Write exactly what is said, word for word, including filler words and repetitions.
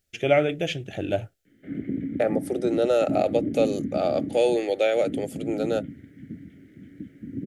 المشكلة عندك ده عشان تحلها. يعني المفروض ان انا ابطل اقاوم واضيع وقت، المفروض ان انا